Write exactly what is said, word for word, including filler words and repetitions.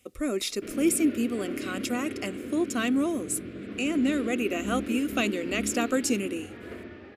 approach to placing people in contract and full-time roles. And they're ready to help you find your next opportunity.